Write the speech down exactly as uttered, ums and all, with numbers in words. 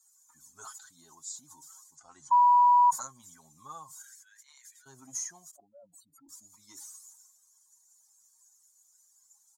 plus meurtrière aussi. Vous, vous parlez de un million de morts. Et une révolution qu'on a un petit peu oubliée.